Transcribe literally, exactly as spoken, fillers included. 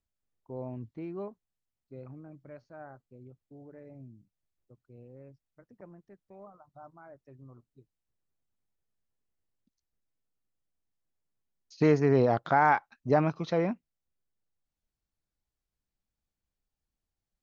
Contigo, que es una empresa que ellos cubren lo que es prácticamente toda la gama de tecnología. Sí, sí, sí, acá, ¿ya me escucha bien?